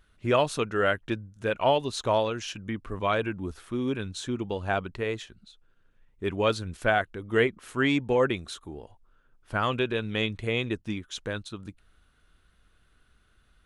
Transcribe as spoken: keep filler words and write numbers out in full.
He also directed that all the scholars should be provided with food and suitable habitations. It was, in fact, a great free boarding school, founded and maintained at the expense of the